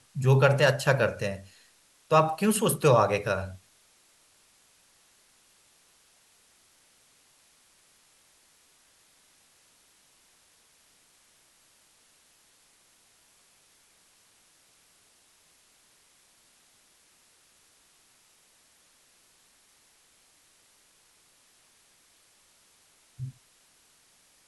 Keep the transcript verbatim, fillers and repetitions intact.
जो करते हैं अच्छा करते हैं। तो आप क्यों सोचते हो आगे का?